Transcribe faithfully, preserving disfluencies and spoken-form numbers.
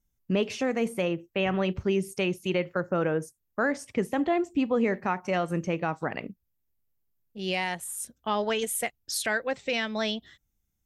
Make sure they say, family, please stay seated for photos first, because sometimes people hear cocktails and take off running. Yes. Always start with family.